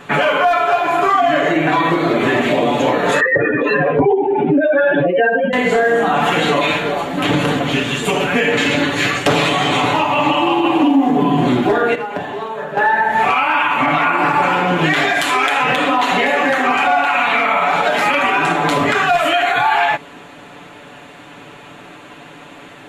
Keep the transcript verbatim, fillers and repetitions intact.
It doesn't take very much. She's just so big. Working on that lower back.